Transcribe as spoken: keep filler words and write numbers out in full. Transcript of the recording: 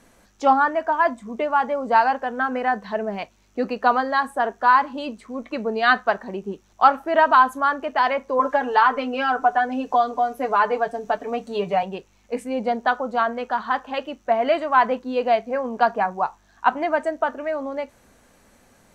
चौहान ने कहा, झूठे वादे उजागर करना मेरा धर्म है, क्योंकि कमलनाथ सरकार ही झूठ की बुनियाद पर खड़ी थी और फिर अब आसमान के तारे तोड़कर ला देंगे और पता नहीं कौन कौन से वादे वचन पत्र में किए जाएंगे। इसलिए जनता को जानने का हक है कि पहले जो वादे किए गए थे उनका क्या हुआ। अपने वचन पत्र में उन्होंने